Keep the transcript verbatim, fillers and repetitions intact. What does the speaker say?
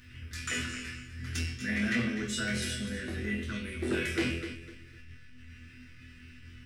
Man, I don't know which size this one is. They didn't tell me exactly.